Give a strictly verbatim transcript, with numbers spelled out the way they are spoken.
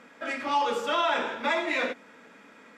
be called a son, maybe a